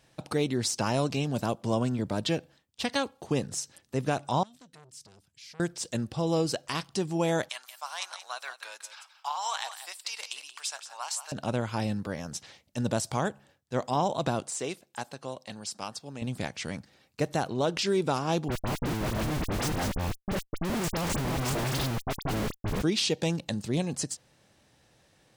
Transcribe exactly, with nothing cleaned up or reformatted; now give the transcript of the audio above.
Upgrade your style game without blowing your budget? Check out Quince. They've got all the good stuff, shirts and polos, activewear, and fine leather goods, all at fifty to eighty percent less than other high-end brands. And the best part? They're all about safe, ethical, and responsible manufacturing. Get that luxury vibe with free shipping and three sixty